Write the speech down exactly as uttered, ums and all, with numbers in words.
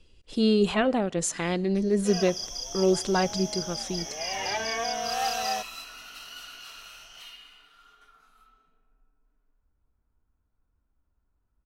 He held out his hand, and Elizabeth rose lightly to her feet.